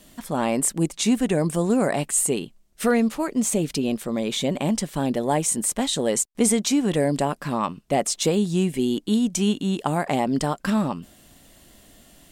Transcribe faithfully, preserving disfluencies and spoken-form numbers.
lines with Juvederm Volure X C. For important safety information and to find a licensed specialist, visit Juvederm dot com. That's J U V E D E R M dot com.